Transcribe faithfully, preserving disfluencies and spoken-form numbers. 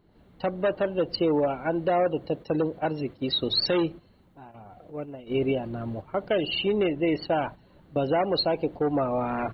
tabbatar da cewa an dawo da tattalin arziki sosai a wannan area namu. Hakan shine zai sa ba za mu sake komawa